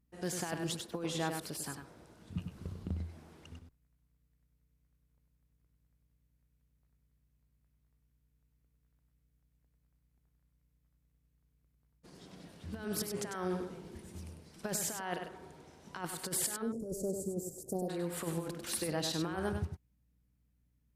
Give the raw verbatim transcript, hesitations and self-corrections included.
Passarmos depois já à votação. Vamos então passar à votação. Peço ao senhor Secretário o favor de proceder à chamada.